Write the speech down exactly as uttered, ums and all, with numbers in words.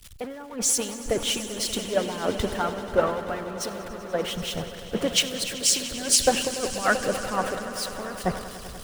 It had always seemed that she was to be allowed to come and go by reason of her relationship, but that she was to receive no special mark of confidence or affection.